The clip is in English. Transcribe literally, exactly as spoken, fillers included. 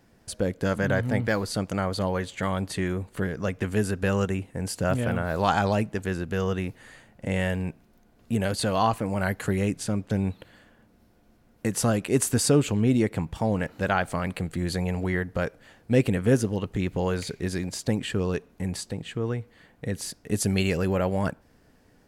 aspect of it. Mm-hmm. I think that was something I was always drawn to, for like the visibility and stuff. Yeah. And I, I like the visibility. And, you know, so often when I create something, it's like, it's the social media component that I find confusing and weird, but making it visible to people is, is instinctually, instinctually, it's, it's immediately what I want.